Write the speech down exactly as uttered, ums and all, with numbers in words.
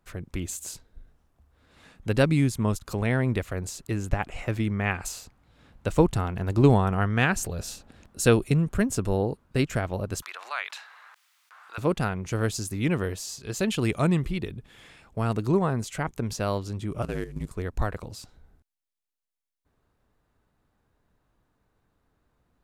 different beasts. The W's most glaring difference is that heavy mass. The photon and the gluon are massless, so in principle, they travel at the speed of light. The photon traverses the universe essentially unimpeded, while the gluons trap themselves into other nuclear particles.